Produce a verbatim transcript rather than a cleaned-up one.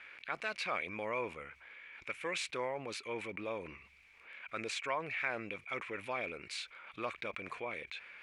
At that time, moreover, the first storm was overblown, and the strong hand of outward violence locked up in quiet.